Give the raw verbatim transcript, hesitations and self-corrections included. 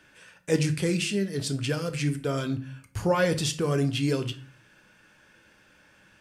education, and some jobs you've done prior to starting G L G.